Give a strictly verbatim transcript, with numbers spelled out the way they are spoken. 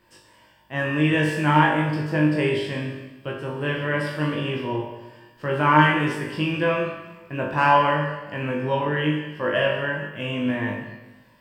And lead us not into temptation, but deliver us from evil. For thine is the kingdom, and the power, and the glory, forever. Amen.